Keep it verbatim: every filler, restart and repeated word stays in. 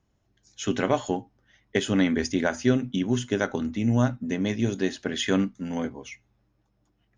Su trabajo es una investigación y búsqueda continua de medios de expresión nuevos.